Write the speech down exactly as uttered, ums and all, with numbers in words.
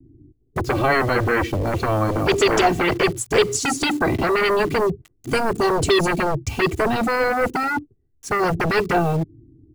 It's a higher vibration, that's all I know. It's a different, it's it's just different. I mean, you can think of them too, you can take them everywhere with that. So like the big dog,